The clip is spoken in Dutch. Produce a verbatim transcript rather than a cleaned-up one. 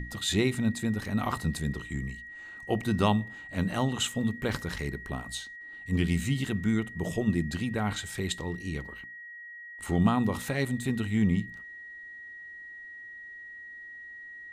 zevenentwintig en achtentwintig juni. Op de Dam en elders vonden plechtigheden plaats. In de rivierenbuurt begon dit driedaagse feest al eerder. Voor maandag vijfentwintig juni